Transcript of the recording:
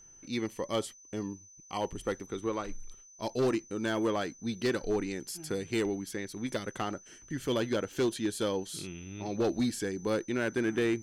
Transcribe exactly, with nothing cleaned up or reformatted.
even for us in our perspective, because we're like a audience now, we're like we get an audience mm-hmm. to hear what we're saying, so we got to kind of people feel like you got to filter yourselves mm-hmm. on what we say, but you know at the end of the day